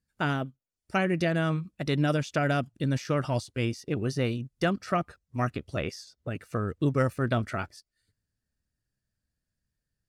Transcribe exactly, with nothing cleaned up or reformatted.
Uh, prior to Denim, I did another startup in the short haul space. It was a dump truck marketplace, like for Uber for dump trucks.